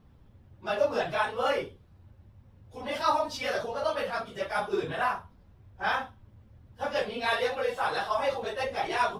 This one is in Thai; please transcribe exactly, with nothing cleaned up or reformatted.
มันก็เหมือนกันเว้ยคุณไม่เข้าห้องเชียร์แต่คุณก็ต้องไปทำกิจกรรมอื่นไหมล่ะฮะถ้าเกิดมีงานเลี้ยงบริษัทแล้วเขาให้คุณไปเต้นไก่ย่าง